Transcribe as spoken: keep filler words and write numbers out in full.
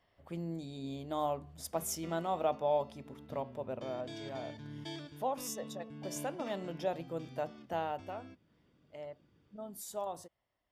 Quindi no, spazi di manovra pochi purtroppo per girare. Forse, cioè, quest'anno mi hanno già ricontattata e non so se